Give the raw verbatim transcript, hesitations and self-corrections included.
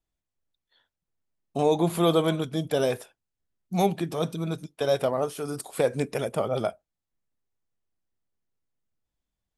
وموجود في الأوضة منه اتنين تلاتة. ممكن تحط منه اتنين تلاتة، معرفش أوضتكم فيها اتنين تلاتة ولا لأ.